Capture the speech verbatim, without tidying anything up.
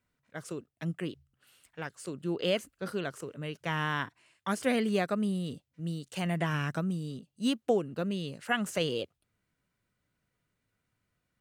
หลักสูตรอังกฤษหลักสูตร ยู เอส ก็คือหลักสูตรอเมริกาออสเตรเลียก็มีมีแคนาดาก็มีญี่ปุ่นก็มีฝรั่งเศส